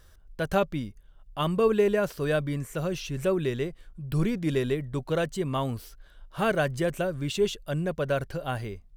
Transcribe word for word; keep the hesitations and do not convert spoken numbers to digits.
तथापि, आंबवलेल्या सोयाबीनसह शिजवलेले धुरी दिलेले डुकराचे मांस हा राज्याचा विशेष अन्नपदार्थ आहे.